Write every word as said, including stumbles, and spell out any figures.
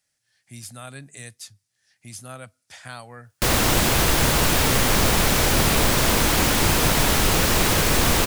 He's not an it. He's not a power.